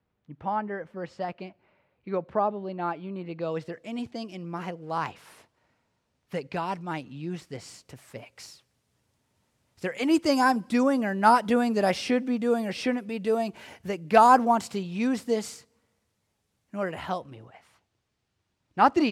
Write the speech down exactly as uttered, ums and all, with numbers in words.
You ponder it for a second. You go, probably not. You need to go, is there anything in my life that God might use this to fix? Is there anything I'm doing or not doing that I should be doing or shouldn't be doing that God wants to use this in order to help me with? Not that he